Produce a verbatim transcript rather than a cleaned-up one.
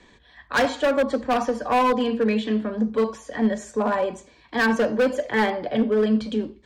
I struggled to process all the information from the books and the slides, and I was at wit's end and willing to do